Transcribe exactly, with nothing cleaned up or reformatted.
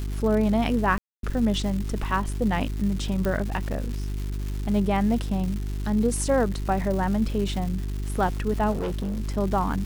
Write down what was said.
Florina exacted permission to pass the night in the Chamber of Echoes, and again the king, undisturbed by her lamentation, slept without waking till dawn.